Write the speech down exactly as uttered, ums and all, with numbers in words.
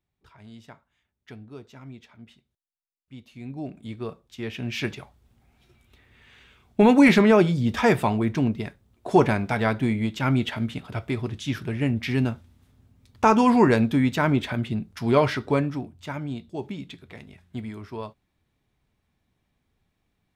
谈一下整个加密产品，并提供一个接生视角。我们为什么要以以太坊为重点，扩展大家对于加密产品和它背后的技术的认知呢？大多数人对于加密产品主要是关注加密货币这个概念。你比如说